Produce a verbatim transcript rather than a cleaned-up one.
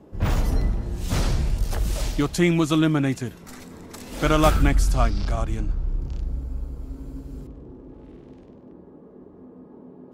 Your team was eliminated. Better luck next time, Guardian.